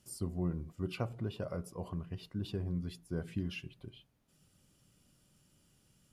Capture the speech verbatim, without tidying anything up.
ist sowohl in wirtschaftlicher als auch in rechtlicher Hinsicht sehr vielschichtig.